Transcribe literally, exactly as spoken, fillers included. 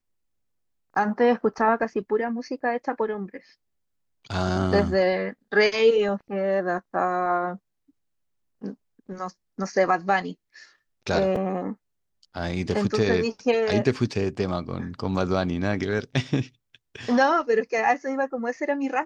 Antes escuchaba casi pura música hecha por hombres, Ah, desde Radiohead hasta, n- no, no sé, Bad Bunny. claro. Eh, Ahí te entonces fuiste, ahí dije, te fuiste de tema con, con Bad Bunny, nada que ver. no, pero es que a eso iba como ese era mi